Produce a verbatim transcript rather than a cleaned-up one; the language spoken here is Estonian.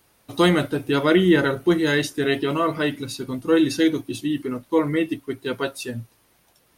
Nad toimetati avarii järel Põhja-Eesti Regionaalhaiglasse kontrollisõidukis viibinud kolm meedikut ja patsient.